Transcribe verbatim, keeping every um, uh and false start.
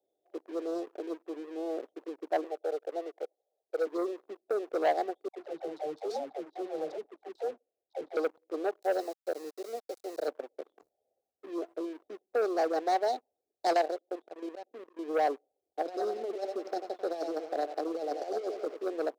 que tiene en el turismo su principal motor económico. Pero yo insisto en que lo hagamos siempre con cautela, con todos los requisitos, porque lo que no podemos permitirnos es un retroceso. Y e insisto en la llamada a la responsabilidad individual. Ahora mismo ya sus franjas horarias para salir a la calle, excepción de las